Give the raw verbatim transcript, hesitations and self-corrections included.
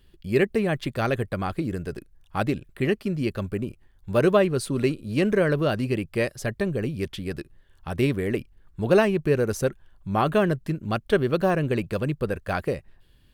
இரட்டையாட்சி காலகட்டமாக இருந்தது, அதில் கிழக்கிந்திய கம்பெனி வருவாய் வசூலை இயன்ற அளவு அதிகரிக்க சட்டங்களை இயற்றியது, அதேவேளை முகலாயப் பேரரசர் மாகாணத்தின் மற்ற விவகாரங்களைக் கவனிப்பதற்காக.